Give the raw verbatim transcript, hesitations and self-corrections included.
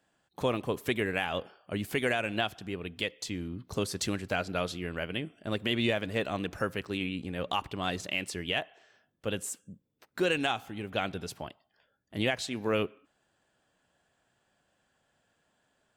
quote unquote figured it out, or you figured out enough to be able to get to close to two hundred thousand dollars a year in revenue. And like maybe you haven't hit on the perfectly, you know, optimized answer yet, but it's good enough for you to have gotten to this point. And you actually wrote